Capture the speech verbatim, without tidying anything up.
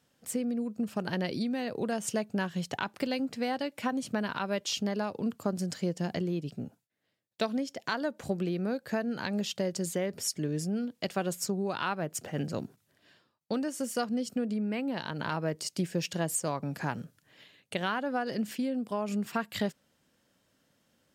zehn Minuten von einer E-Mail oder Slack-Nachricht abgelenkt werde, kann ich meine Arbeit schneller und konzentrierter erledigen. Doch nicht alle Probleme können Angestellte selbst lösen, etwa das zu hohe Arbeitspensum. Und es ist auch nicht nur die Menge an Arbeit, die für Stress sorgen kann. Gerade weil in vielen Branchen Fachkräfte